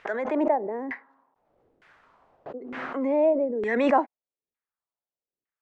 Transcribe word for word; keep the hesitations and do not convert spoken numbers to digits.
止めてみたんだ。ねえねえの闇が